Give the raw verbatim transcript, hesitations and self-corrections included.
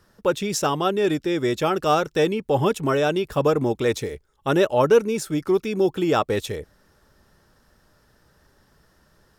પછી સામાન્ય રીતે વેચાણકાર તેની પહોંચ મળ્યાની ખબર મોકલે છે અને ઓર્ડરની સ્વીકૃતિ મોકલી આપે છે.